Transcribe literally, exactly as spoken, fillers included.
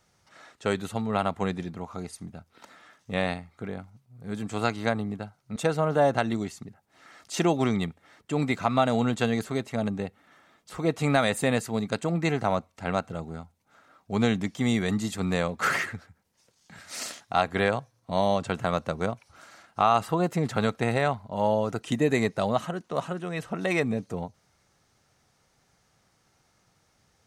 저희도 선물 하나 보내드리도록 하겠습니다. 예, 그래요. 요즘 조사 기간입니다. 최선을 다해 달리고 있습니다. 칠오구육 님, 쫑디 간만에 오늘 저녁에 소개팅 하는데 소개팅남 에스엔에스 보니까 쫑디를 닮았더라고요. 오늘 느낌이 왠지 좋네요. 아, 그래요? 어, 절 닮았다고요? 아, 소개팅을 저녁 때 해요? 어, 더 기대되겠다. 오늘 하루 또 하루 종일 설레겠네, 또.